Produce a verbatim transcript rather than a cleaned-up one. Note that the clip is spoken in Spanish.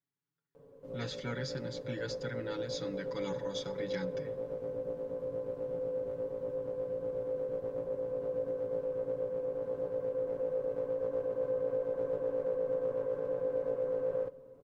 Las flores en espigas terminales son de color rosa brillante.